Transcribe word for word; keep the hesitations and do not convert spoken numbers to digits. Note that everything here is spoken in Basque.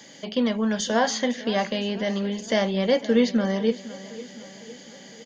Berarekin egun osoa selfieak egiten ibiltzeari ere turismo deritziote.